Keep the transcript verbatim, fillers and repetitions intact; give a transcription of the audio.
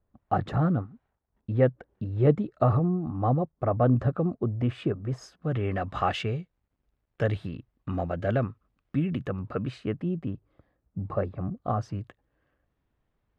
अजानं यत् यदि अहं मम प्रबन्धकम् उद्दिश्य विस्वरेण भाषे, तर्हि मम दलं पीडितं भविष्यतीति भयम् आसीत्।